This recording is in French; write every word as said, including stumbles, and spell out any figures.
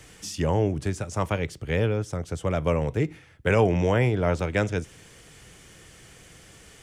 ou sans faire exprès, là, sans que ce soit la volonté, mais là, au moins, leurs organes seraient